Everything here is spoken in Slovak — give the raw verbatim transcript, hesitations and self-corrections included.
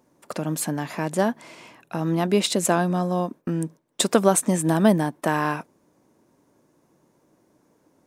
v ktorom sa nachádza. Mňa by ešte zaujímalo, čo to vlastne znamená tá